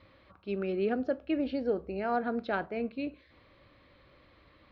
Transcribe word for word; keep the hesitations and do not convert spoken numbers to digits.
आपकी मेरी हम सबकी विशेज़ होती हैं और हम चाहते हैं कि